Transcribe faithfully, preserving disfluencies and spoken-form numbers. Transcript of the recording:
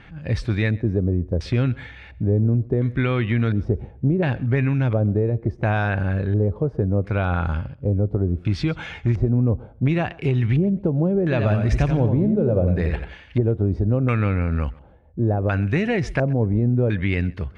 estudiantes de meditación en un templo y uno dice, mira, ven una bandera que está lejos en otra en otro edificio, y dicen uno, mira, el viento mueve la, la bandera, está, está moviendo la bandera. bandera. Y el otro dice, no, no, no, no, no, la bandera está moviendo al viento.